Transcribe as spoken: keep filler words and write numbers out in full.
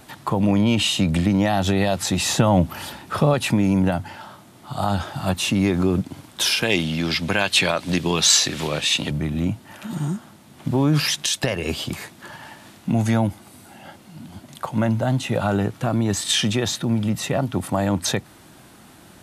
komuniści, gliniarze jacyś są, chodźmy im tam. A, a ci jego trzej już bracia Dyboscy właśnie byli, mhm. było już czterech ich. Mówią, komendancie, ale tam jest trzydziestu milicjantów, mają C